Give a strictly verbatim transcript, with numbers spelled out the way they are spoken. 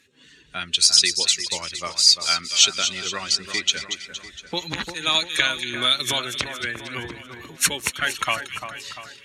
Um, just to see what's required of us, um, should that need arise in the future. What, what's it like um, uh, volunteering or for Coast Guard?